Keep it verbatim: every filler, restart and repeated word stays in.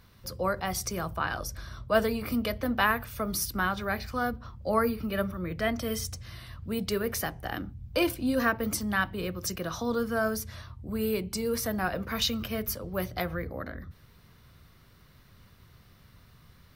or S T L files. Whether you can get them back from Smile Direct Club or you can get them from your dentist, we do accept them. If you happen to not be able to get a hold of those, we do send out impression kits with every order.